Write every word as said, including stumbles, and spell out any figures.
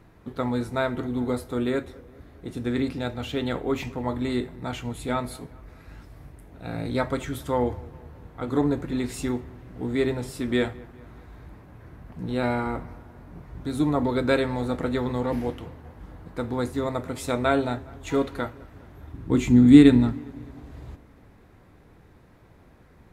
Будто мы знаем друг друга сто лет. Эти доверительные отношения очень помогли нашему сеансу. Я почувствовал огромный прилив сил, уверенность в себе. Я безумно благодарен ему за проделанную работу. Это было сделано профессионально, четко, очень уверенно.